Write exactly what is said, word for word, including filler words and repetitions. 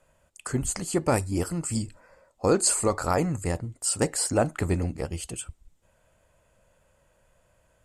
Künstliche Barrieren wie Holzpflockreien werden zwecks Landgewinnung errichtet.